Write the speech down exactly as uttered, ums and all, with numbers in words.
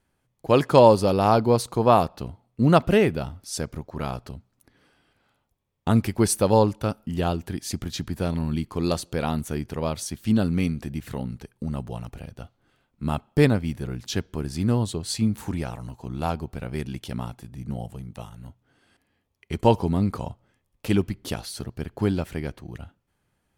Qualcosa l'ago ha scovato, una preda s'è procurato. Anche questa volta gli altri si precipitarono lì con la speranza di trovarsi finalmente di fronte una buona preda. Ma appena videro il ceppo resinoso si infuriarono col l'ago per averli chiamati di nuovo invano. E poco mancò che lo picchiassero per quella fregatura.